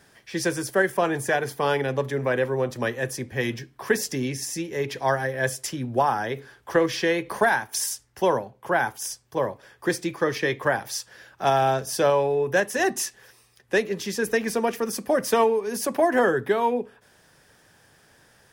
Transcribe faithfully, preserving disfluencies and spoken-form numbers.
She says, it's very fun and satisfying, and I'd love to invite everyone to my Etsy page, Christy, C H R I S T Y, Crochet Crafts, plural, crafts, plural, Christy Crochet Crafts. Uh, so that's it. Thank, and she says, thank you so much for the support. So support her. Go